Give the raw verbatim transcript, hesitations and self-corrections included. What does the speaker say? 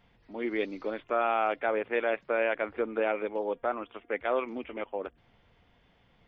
Muy bien, y con esta cabecera, esta canción de Al de Bogotá, Nuestros Pecados, mucho mejor.